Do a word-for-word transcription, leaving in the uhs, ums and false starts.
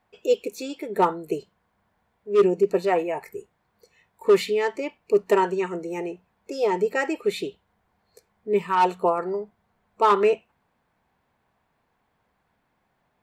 एक चीक गम दी। वीरू दी भरजाई आखदी, खुशियां ते पुत्रां दियां हुंदियां ने, धीआं दी काहदी खुशी। निहाल कौर नूं भावें